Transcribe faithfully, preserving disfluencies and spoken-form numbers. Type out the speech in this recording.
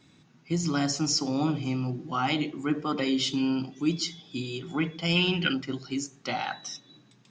His lessons won him a wide reputation which he retained until his death.